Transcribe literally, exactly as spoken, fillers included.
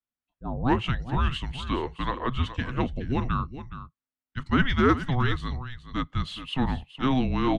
You're rushing through some stuff, and I, I just can't help but wonder if maybe that's the reason that this sort of LOL